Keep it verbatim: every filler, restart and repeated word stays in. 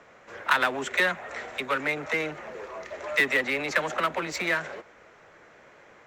a la búsqueda. Igualmente, desde allí iniciamos con la policía.